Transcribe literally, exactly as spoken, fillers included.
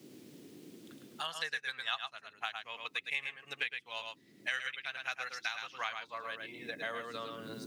I don't say they've been the outside of the Pac twelve, but they came in from the Big twelve. Everybody kind of had their established rivals already, the Arizonas,